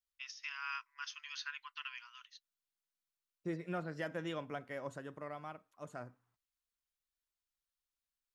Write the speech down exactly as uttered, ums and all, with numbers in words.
que sea más universal en cuanto a navegadores. Sí, sí, no sé, ya te digo, en plan que, o sea, yo programar, o sea,